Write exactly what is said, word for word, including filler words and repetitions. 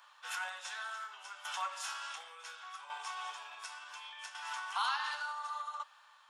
treasure with much more than gold. I love